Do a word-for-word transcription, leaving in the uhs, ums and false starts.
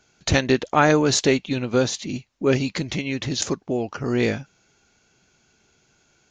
attended Iowa State University, where he continued his football career.